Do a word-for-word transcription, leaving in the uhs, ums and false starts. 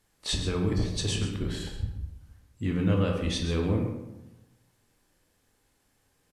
Tezawit d tasultut, yebna ɣef yisdawen.